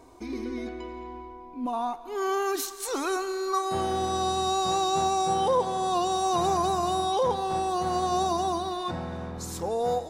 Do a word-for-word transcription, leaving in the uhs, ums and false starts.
망쓰는